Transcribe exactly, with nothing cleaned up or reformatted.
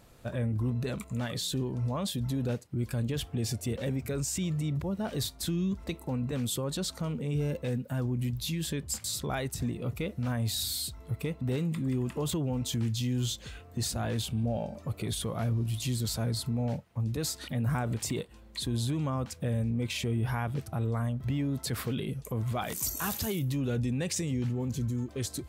and group them. Nice. So once you do that, we can just place it here, and we can see the border is too thick on them, so I'll just come in here and I would reduce it slightly. Okay, nice. Okay, then we would also want to reduce the size more. Okay, so I would reduce the size more on this and have it here. So zoom out and make sure you have it aligned beautifully. All right, after you do that, the next thing you'd want to do is to